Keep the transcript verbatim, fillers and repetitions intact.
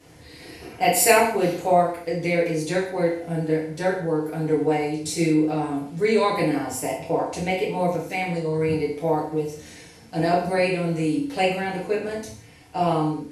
At Southwood Park, there is dirt work, under, dirt work underway to um, reorganize that park, to make it more of a family-oriented park with an upgrade on the playground equipment. Um,